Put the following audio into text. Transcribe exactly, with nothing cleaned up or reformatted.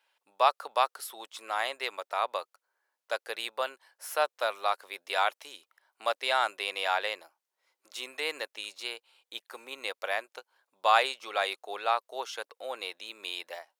बक्ख-बक्ख सूचनाएं दे मताबक तकरीबन सत्तर लक्ख विद्यार्थी मतेहान देने आह्‌ले न, जिं'दे नतीजे इक म्हीने परैंत्त बाई जुलाई कोला घोशत होने दी मेद ऐ।